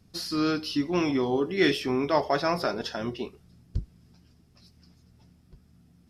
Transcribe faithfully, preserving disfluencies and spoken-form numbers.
公司提供由猎熊到滑翔伞的产品。